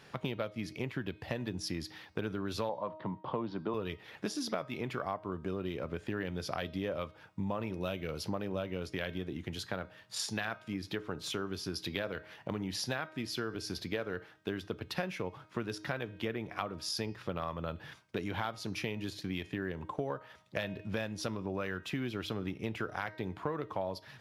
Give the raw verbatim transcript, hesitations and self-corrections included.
talking about these interdependencies that are the result of composability. This is about the interoperability of Ethereum, this idea of money Legos. Money Legos, the idea that you can just kind of snap these different services together. And when you snap these services together, there's the potential for this kind of getting out of sync phenomenon, that you have some changes to the Ethereum core, and then some of the layer twos or some of the interacting protocols